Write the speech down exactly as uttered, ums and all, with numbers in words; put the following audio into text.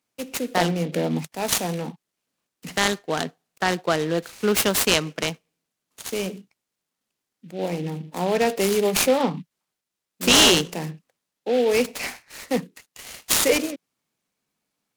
Totalmente, pero más casa no. Tal cual, tal cual, lo excluyo siempre. Sí. Bueno, ahora te digo yo. Sí. Esta. Uh, esta. Serie